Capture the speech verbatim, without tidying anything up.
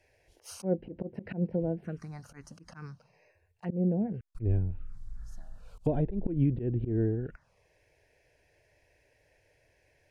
for people to come to love something and for it to become a new norm. Yeah. So. Well, I think what you did here